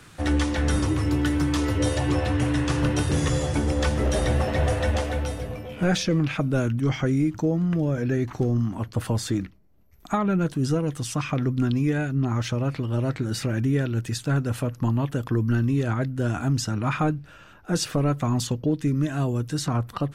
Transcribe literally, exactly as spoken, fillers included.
هاشم الحداد يحييكم وإليكم التفاصيل. أعلنت وزارة الصحة اللبنانية أن عشرات الغارات الإسرائيلية التي استهدفت مناطق لبنانية عدة أمس الأحد أسفرت عن سقوط مئة وتسعة قتلى